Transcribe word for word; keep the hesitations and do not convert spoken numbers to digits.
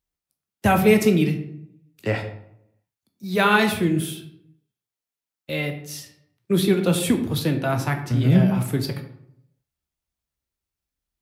Der er flere ting i det. Ja. Jeg synes, at... Nu siger du, der er syv procent, der har sagt, de mm-hmm. har følt sig